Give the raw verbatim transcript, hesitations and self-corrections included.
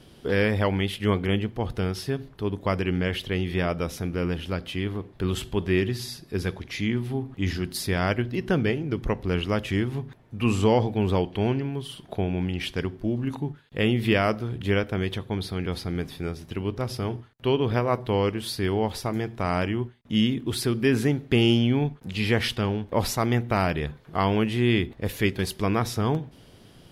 é realmente de uma grande importância. Todo quadrimestre é enviado à Assembleia Legislativa pelos poderes executivo e judiciário e também do próprio legislativo, dos órgãos autônomos, como o Ministério Público, é enviado diretamente à Comissão de Orçamento, Finanças e Tributação todo o relatório seu orçamentário e o seu desempenho de gestão orçamentária, onde é feita uma explanação